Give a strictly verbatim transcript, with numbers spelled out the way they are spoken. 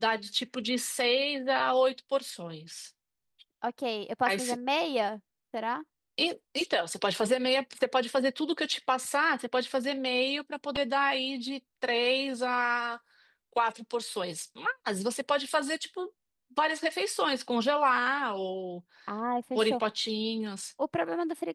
dá de tipo de seis a oito porções. Ok, eu posso Aí, fazer se- meia? Será? e- então, você pode fazer meia, você pode fazer tudo que eu te passar, você pode fazer meio para poder dar aí de três a quatro porções. Mas você pode fazer, tipo, várias refeições, congelar ou Ai, pôr em fechou. potinhos. O problema do